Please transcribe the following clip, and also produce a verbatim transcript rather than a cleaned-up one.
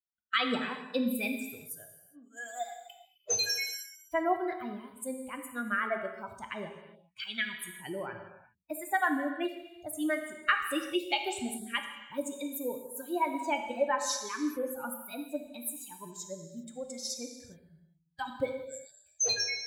Eier in Senfsoße. Verlorene Eier sind ganz normale gekochte Eier. Keiner hat sie verloren. Es ist aber möglich, dass jemand sie absichtlich weggeschmissen hat, weil sie in so säuerlicher gelber Schlammsoße aus Senf und Essig herumschwimmen, wie tote Schildkröten. Doppelt.